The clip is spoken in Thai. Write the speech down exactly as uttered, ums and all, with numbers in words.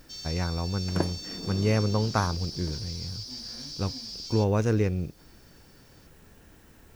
หลายอย่างแล้วมันมันมันแย่มันต้องตามคนอื่นอะไรอย่างเงี้ยครับเรากลัวว่าจะเรียน